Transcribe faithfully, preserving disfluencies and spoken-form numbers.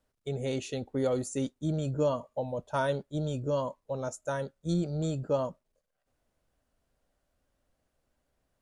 In Haitian Creole, you say immigrant. One more time, immigrant. One last time, immigrant.